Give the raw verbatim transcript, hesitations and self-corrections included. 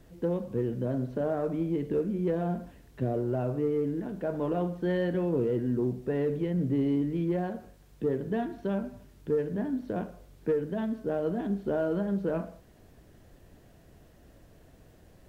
Doppeldanza Vittoria, Calavella, Camolaucero, el Lupe bien delia, per danza, per danza, per danza, danza, danza.